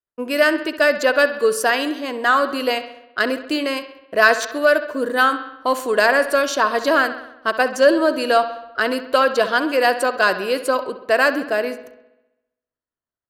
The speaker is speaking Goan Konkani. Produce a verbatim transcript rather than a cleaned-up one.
जहांगीरान तिका जगत गोसाईन हें नांव दिलें आनी तिणें राजकुंवर खुर्राम हो फुडाराचो शाहजहान हाका जल्म दिलो आनी तो जहांगीराचो गादयेचो उत्तराधिकारी.